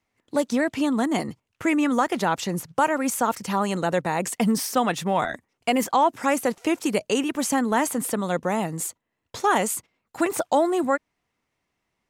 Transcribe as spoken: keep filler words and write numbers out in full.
Like European linen, premium luggage options, buttery soft Italian leather bags, and so much more. And is all priced at fifty to eighty percent less than similar brands. Plus, Quince only works...